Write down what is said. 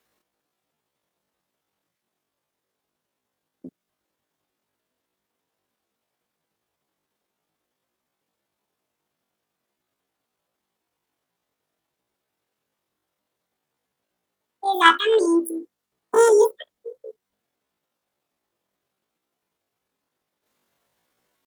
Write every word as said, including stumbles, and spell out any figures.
Exatamente. É isso.